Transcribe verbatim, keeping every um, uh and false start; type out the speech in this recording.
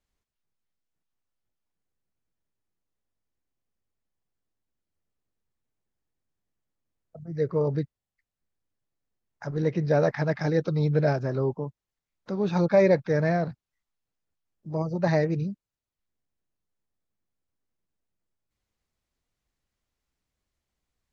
अभी देखो अभी अभी लेकिन ज्यादा खाना खा लिया तो नींद ना आ जाए लोगों को, तो कुछ हल्का ही रखते हैं ना यार, बहुत ज्यादा हैवी नहीं।